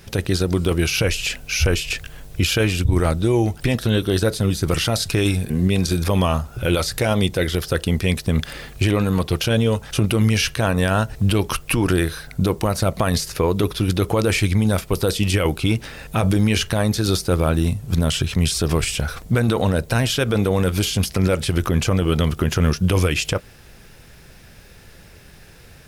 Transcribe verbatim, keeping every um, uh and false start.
W takiej zabudowie sześć, sześć i sześć góra-dół. Piękną lokalizacją na ulicy Warszawskiej, między dwoma laskami, także w takim pięknym, zielonym otoczeniu. Są to mieszkania, do których dopłaca państwo, do których dokłada się gmina w postaci działki, aby mieszkańcy zostawali w naszych miejscowościach. Będą one tańsze, będą one w wyższym standardzie wykończone, będą wykończone już do wejścia.